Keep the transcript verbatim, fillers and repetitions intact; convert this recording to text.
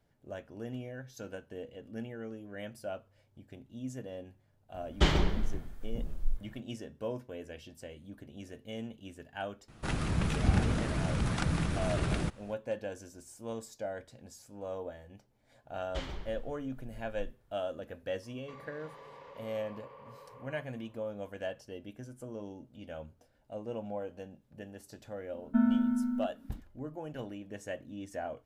like linear, so that the it linearly ramps up. You can ease it in. Uh, you can ease it in. You can ease it both ways, I should say. You can ease it in, ease it out, ease it in and out. Uh, and what that does is a slow start and a slow end. Um, and, or you can have it uh, like a Bezier curve, and we're not going to be going over that today because it's a little, you know, a little more than than this tutorial needs. But we're going to leave this at ease out.